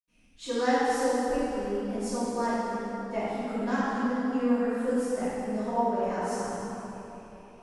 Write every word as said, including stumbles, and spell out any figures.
She left so quickly and so lightly that he could not even hear her footstep in the hallway outside.